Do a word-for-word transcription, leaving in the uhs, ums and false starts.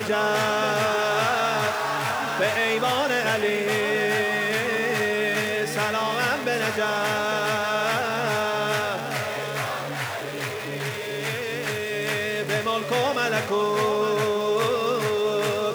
به ایوان علی سلامم به نجف به ملک و ملکوت